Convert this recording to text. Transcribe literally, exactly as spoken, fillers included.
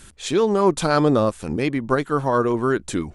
She'll know time enough and maybe break her heart over it too.